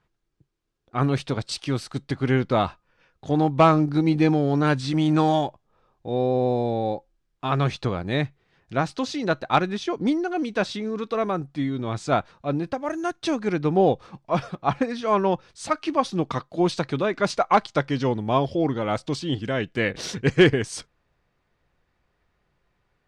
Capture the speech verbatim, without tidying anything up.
あの人が地球を救ってくれるとは、この番組でもおなじみのおあの人がね、ラストシーンだってあれでしょ、みんなが見たシン・ウルトラマンっていうのはさ、あネタバレになっちゃうけれども、 あ, あれでしょ、あのサキュバスの格好をした巨大化した秋竹城のマンホールがラストシーン開いて、えー